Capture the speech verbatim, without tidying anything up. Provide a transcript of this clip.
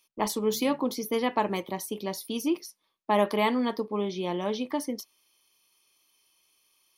La solució consisteix a permetre cicles físics però creant una topologia lògica sense